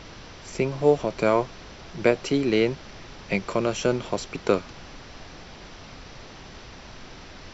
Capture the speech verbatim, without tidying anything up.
Sing Hoe Hotel Beatty Lane and Connexion Hospital